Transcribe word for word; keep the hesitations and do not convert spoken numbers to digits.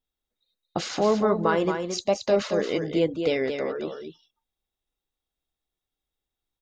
A former mine inspector for Indian Territory.